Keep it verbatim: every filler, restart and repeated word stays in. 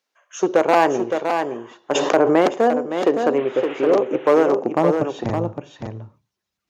Soterranis. Soterranis. Es permeten sense limitació i poden ocupar la parcel·la.